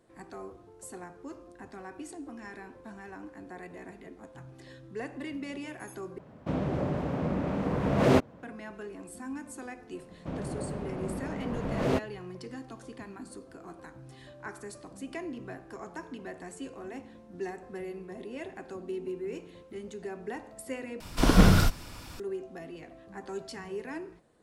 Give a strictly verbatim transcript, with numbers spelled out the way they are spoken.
atau selaput atau lapisan penghalang, penghalang antara darah dan otak. Blood-brain barrier atau permeable yang sangat selektif tersusun dari sel endotelial yang mencegah toksikan masuk ke otak. Akses toksikan ke otak dibatasi oleh blood-brain barrier atau B B B dan juga blood cerebral fluid barrier atau cairan